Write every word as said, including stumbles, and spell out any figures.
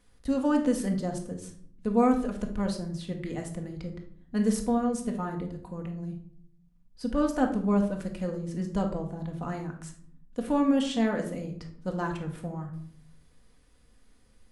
To avoid this injustice, the worth of the persons should be estimated, and the spoils divided accordingly. Suppose that the worth of Achilles is double that of Ajax. The former's share is eight, the latter four.